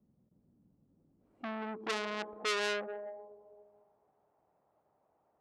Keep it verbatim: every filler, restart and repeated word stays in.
新加坡